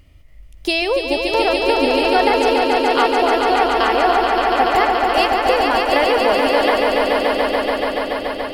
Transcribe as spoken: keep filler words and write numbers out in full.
କେଉଁ ଯୁକ୍ତିକୁ ମିଳିଗଲା ଯେ ଆପଣଙ୍କର ଆୟ ହଠାତ୍ ଏତେ ମାତ୍ରାରେ ବଢ଼ିଗଲା?